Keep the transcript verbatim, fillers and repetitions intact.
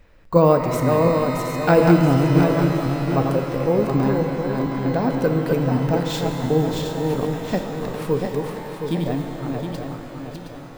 God is not, I did not know, but the old man, and after looking at Pasha, both from head to foot, he began